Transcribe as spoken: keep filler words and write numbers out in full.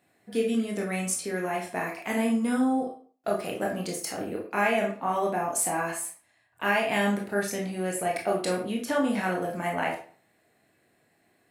giving you the reins to your life back. And I know, okay, let me just tell you, I am all about sass. I am the person who is like, oh, don't you tell me how to live my life.